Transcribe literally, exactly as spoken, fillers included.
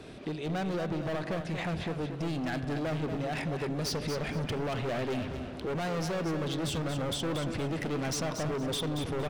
للإمام أبي البركات حافظ الدين عبد الله بن أحمد النسفي رحمة الله عليه. وما يزال مجلسنا موصولا في ذكر ما ساقه المصنف